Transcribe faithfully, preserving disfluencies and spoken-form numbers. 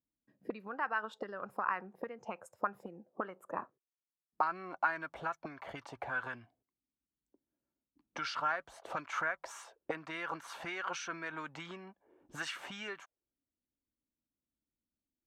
Für die wunderbare Stille und vor allem für den Text von Finn Holitzka. An eine Plattenkritikerin. Du schreibst von Tracks, in deren sphärische Melodien sich viel